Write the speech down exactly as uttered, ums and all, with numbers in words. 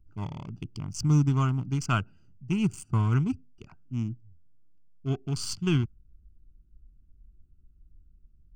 ska dricka en smoothie varje månad. Det är så här, det är för mycket. Mm. Och, och slut